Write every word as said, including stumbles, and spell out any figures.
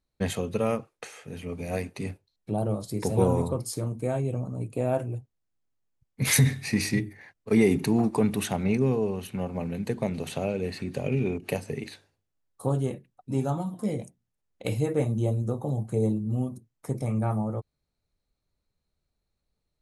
Es otra, pf, es lo que hay, tío. Claro, si esa es la única Poco. opción que hay, hermano, hay que darle. Sí, sí. Oye, ¿y tú con tus amigos normalmente cuando sales y tal, qué hacéis? Oye, digamos que es dependiendo como que del mood que tengamos, bro.